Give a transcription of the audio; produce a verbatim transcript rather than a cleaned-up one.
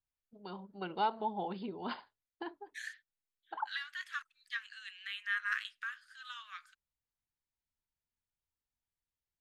เหมือนเหมือนว่าโมโหหิวอะ แล้วได้ทำอย่างอื่นในนาระอีกปะคือเราอะ